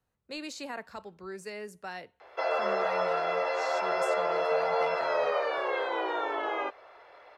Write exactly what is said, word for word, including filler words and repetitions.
Maybe she had a couple bruises, but from what I know, she was totally fine, thank God.